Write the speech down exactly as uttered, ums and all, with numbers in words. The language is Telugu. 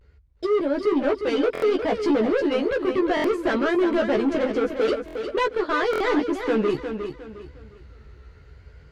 ఈ రోజుల్లో పెళ్లికి ఖర్చులను రెండు కుటుంబాలు సమానంగా భరించడం చూస్తే నాకు హాయిగా అనిపిస్తుంది.